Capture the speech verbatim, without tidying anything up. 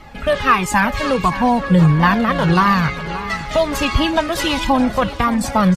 เครือข่ายสาธารณูปโภคหนึ่งล้านล้านดอลลาร์กลุ่มสิทธิมนุษยชนกดดันสปอน